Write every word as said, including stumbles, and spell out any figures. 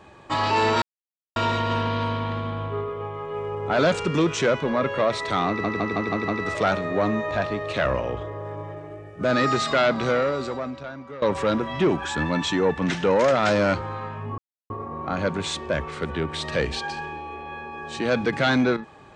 I left the Blue Chip and went across town onto the flat of one Patty Carroll. Benny described her as a one-time girlfriend of Duke's, and when she opened the door, I, uh, I had respect for Duke's taste. She had the kind of